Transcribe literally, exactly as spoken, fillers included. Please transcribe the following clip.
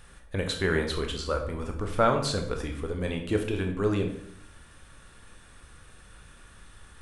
an experience which has left me with a profound sympathy for the many gifted and brilliant